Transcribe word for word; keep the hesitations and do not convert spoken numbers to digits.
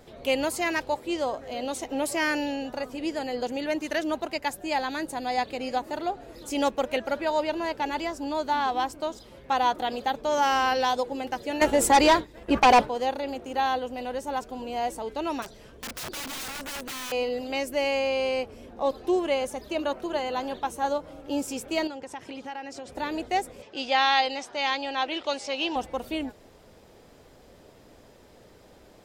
que no se han acogido, eh, no, se, no se han recibido en el dos mil veintitrés, no porque Castilla-La Mancha no haya querido hacerlo, sino porque el propio Gobierno de Canarias no da abastos para tramitar toda la documentación necesaria y para poder remitir a los menores a las comunidades autónomas. Desde el mes de octubre, septiembre, octubre del año pasado, insistiendo en que se agilizaran esos trámites, y ya en este año, en abril, conseguimos por fin